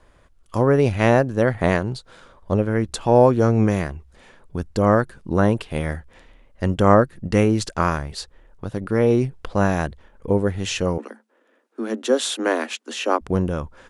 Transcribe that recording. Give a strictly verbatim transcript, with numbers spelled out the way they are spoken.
already had their hands on a very tall young man with dark, lank hair and dark, dazed eyes, with a gray plaid over his shoulder, who had just smashed the shop window